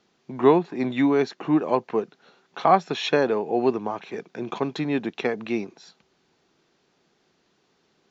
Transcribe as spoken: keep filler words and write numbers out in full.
growth in U S crude output cast a shadow over the market and continued to cap gains.